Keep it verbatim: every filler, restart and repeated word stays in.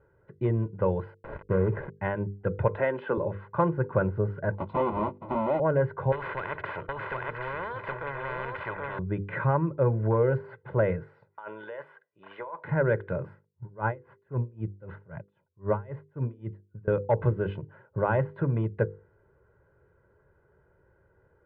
in those breaks and the potential of consequences at the table, more or less call for action. To become a worse place unless your characters rise to meet the threat, rise to meet the opposition, rise to meet the